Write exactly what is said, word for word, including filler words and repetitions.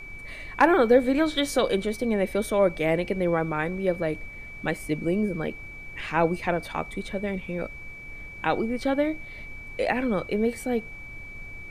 I don't know, their videos are just so interesting and they feel so organic and they remind me of like my siblings and like how we kind of talk to each other and hang out with each other. I I don't know, it makes like